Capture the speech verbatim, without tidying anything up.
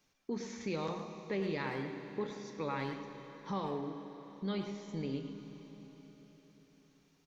wthio, beiau, wrthblaid, how, noethni.